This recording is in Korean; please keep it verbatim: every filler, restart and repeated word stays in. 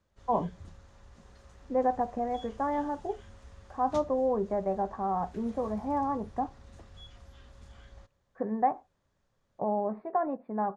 어, 내가 다 계획을 짜야 하고, 가서도 이제 내가 다 인솔을 해야 하니까. 근데, 어, 시간이 지나고,